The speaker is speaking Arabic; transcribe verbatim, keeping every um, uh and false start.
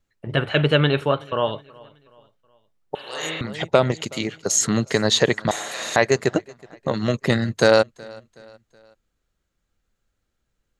انت بتحب تعمل ايه في وقت فراغ؟ بحب أعمل كتير، بس ممكن أشارك مع حاجة كده. ممكن أنت